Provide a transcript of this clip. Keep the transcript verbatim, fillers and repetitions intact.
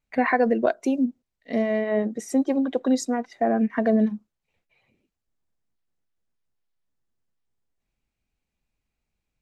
فاكرة حاجة دلوقتي. آه بس انتي ممكن تكوني سمعتي فعلا حاجة منهم.